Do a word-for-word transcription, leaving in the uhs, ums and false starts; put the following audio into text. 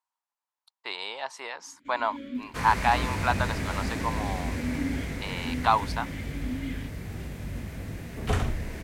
Sí, así es. Bueno, mm, acá hay un plato que se conoce como eh, causa.